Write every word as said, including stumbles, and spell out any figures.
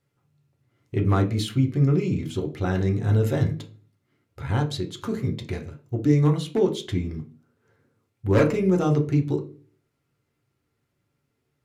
It might be sweeping leaves or planning an event. Perhaps it's cooking together or being on a sports team. Working with other people